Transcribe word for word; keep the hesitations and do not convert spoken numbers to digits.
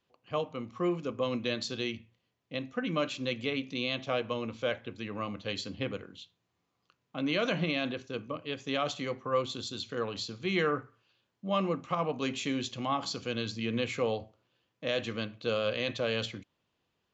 help improve the bone density and pretty much negate the anti-bone effect of the aromatase inhibitors. On the other hand, if the, if the osteoporosis is fairly severe, one would probably choose tamoxifen as the initial adjuvant uh, anti-estrogen.